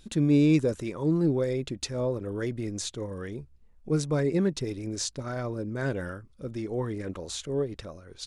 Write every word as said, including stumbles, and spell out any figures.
to me that the only way to tell an Arabian story was by imitating the style and manner of the Oriental storytellers.